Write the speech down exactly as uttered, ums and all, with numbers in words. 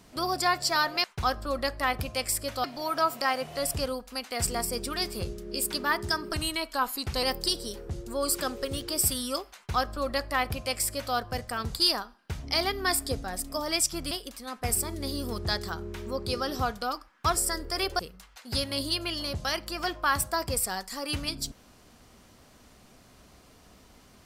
दो हज़ार चार में और प्रोडक्ट आर्किटेक्ट्स के तौर बोर्ड ऑफ डायरेक्टर्स के रूप में टेस्ला से जुड़े थे। इसके बाद कंपनी ने काफी तरक्की की। वो इस कंपनी के सीईओ और प्रोडक्ट आर्किटेक्ट्स के तौर पर काम किया। एलन मस्क के पास कॉलेज के दिन इतना पैसा नहीं होता था। वो केवल हॉट डॉग और संतरे पर थे। ये नहीं मिलने पर केवल पास्ता के साथ हरी मिर्च